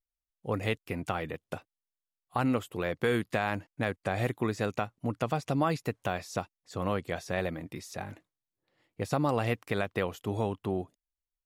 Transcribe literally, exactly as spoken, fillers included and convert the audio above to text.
On hetken taidetta. Annos tulee pöytään, näyttää herkulliselta, mutta vasta maistettaessa se on oikeassa elementissään. Ja samalla hetkellä teos tuhoutuu